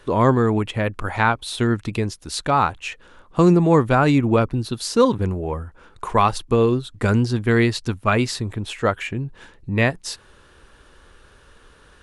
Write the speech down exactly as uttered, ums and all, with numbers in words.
armor which had perhaps served against the Scotch, hung the more valued weapons of sylvan war, crossbows, guns of various device and construction, nets,